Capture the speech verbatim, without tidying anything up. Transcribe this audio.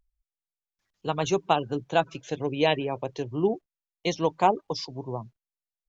La major part del tràfic ferroviari a Waterloo és local o suburbà.